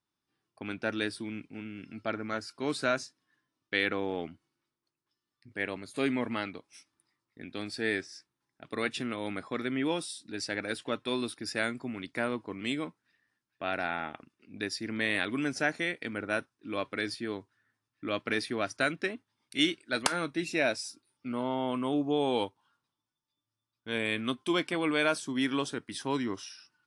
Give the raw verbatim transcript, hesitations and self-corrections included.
comentarles un, un, un par de más cosas, pero, pero me estoy mormando. Entonces, aprovechen lo mejor de mi voz. Les agradezco a todos los que se han comunicado conmigo para decirme algún mensaje. En verdad lo aprecio, lo aprecio bastante. Y las buenas noticias, no, no hubo, eh, no tuve que volver a subir los episodios.